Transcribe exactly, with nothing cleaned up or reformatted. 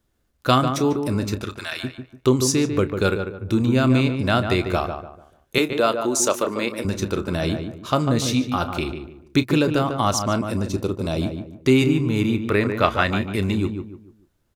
കാംചോർ എന്ന ചിത്രത്തിനായി തുംസെ ബഡ്കർ ദുനിയാ മേ നാ ദേഖാ, ഏക് ഡാകു സഫർ മേ എന്ന ചിത്രത്തിനായി ഹം നശി ആകെ, പിഘലതാ ആസ്മാൻ എന്ന ചിത്രത്തിനായി തേരി മേരി പ്രേം കഹാനി എന്നീ